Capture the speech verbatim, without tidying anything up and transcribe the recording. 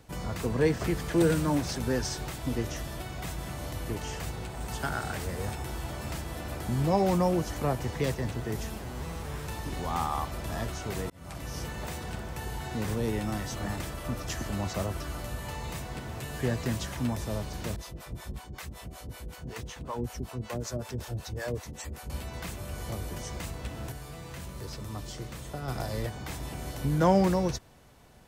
Dacă vrei Fifth Wheel nou să vezi, deci, deci, ce aia e? Nou, nou, frate, fii atent, deci. Wow, that's really nice. It's really nice, man. Uite ce frumos arată. Fii atent ce frumos arată, frate. Deci, cauciucuri bazate, frate, ia uite ce. Uite ce. Trebuie să numai ce, ce aia e? Nou, nou,